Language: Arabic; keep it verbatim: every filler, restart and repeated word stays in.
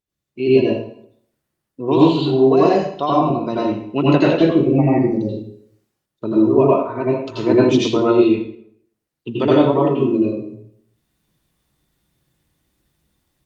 ايه ده؟ رز جواه طعم مختلف وانت بتاكل منها عادي برضه. فاللي هو حاجات حاجات مش طبيعيه. خد بالك برضه ال-